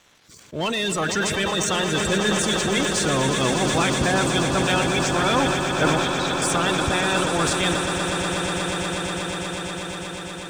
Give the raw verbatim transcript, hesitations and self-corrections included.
One is our church family signs attendance each week, so a little black pad is going to come down each row. Everyone sign the pad or scan the